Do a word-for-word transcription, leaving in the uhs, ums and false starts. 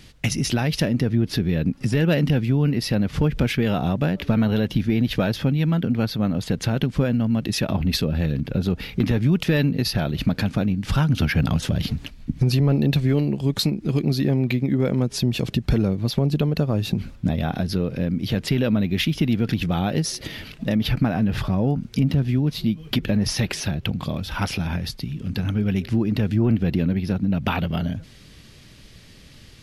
Es ist leichter, interviewt zu werden. Selber interviewen ist ja eine furchtbar schwere Arbeit, weil man relativ wenig weiß von jemand und was man aus der Zeitung vorher entnommen hat, ist ja auch nicht so erhellend. Also interviewt werden ist herrlich. Man kann vor allen Dingen Fragen so schön ausweichen. Wenn Sie jemanden interviewen, rücken, rücken Sie Ihrem Gegenüber immer ziemlich auf die Pelle. Was wollen Sie damit erreichen? Naja, also ähm, ich erzähle immer eine Geschichte, die wirklich wahr ist. Ähm, ich habe mal eine Frau interviewt, die gibt eine Sexzeitung raus. Hustler heißt die. Und dann haben wir überlegt, wo interviewen wir die? Und dann habe ich gesagt, in der Badewanne.